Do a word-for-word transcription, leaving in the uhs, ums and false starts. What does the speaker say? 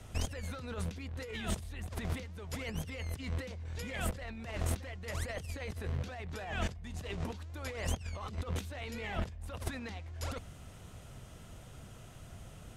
Sezon rozbity, już wszyscy wiedzą, więc wiedz i ty. Jestem Mercedes S sześćset, baby. D J Bóg tu jest, on to przejmie. Co synek? To